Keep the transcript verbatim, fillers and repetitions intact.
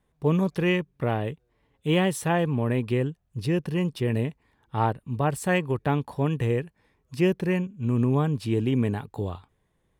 ᱯᱚᱱᱚᱛ ᱨᱮ ᱯᱨᱟᱭ ᱮᱭᱟᱭᱥᱟᱭ ᱢᱚᱲᱮᱜᱮᱞ ᱡᱟᱹᱛ ᱨᱮᱱ ᱪᱮᱬᱮ ᱟᱨ ᱵᱟᱨᱥᱟᱭ ᱜᱚᱴᱟᱝ ᱠᱷᱚᱱ ᱰᱷᱮᱨ ᱡᱟᱹᱛ ᱨᱮᱱ ᱱᱩᱱᱩᱣᱟᱱ ᱡᱤᱭᱟᱹᱞᱤ ᱢᱮᱱᱟᱜ ᱠᱚᱣᱟ ᱾